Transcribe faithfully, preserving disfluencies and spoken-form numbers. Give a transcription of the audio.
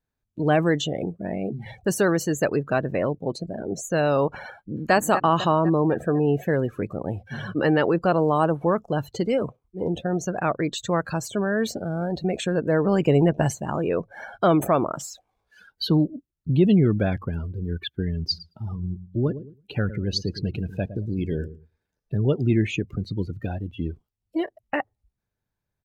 leveraging, right, the services that we've got available to them. So that's an aha moment for me fairly frequently, and that we've got a lot of work left to do in terms of outreach to our customers uh, and to make sure that they're really getting the best value um, from us. So given your background and your experience, um, what characteristics make an effective leader, and what leadership principles have guided you? Yeah,